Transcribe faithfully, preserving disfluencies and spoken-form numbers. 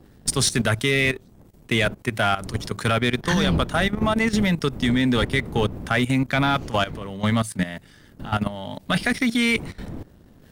としてだけでやってた時と比べると、はい、やっぱタイムマネジメントっていう面では結構大変かなとはやっぱり思いますね。あの、まあ、比較的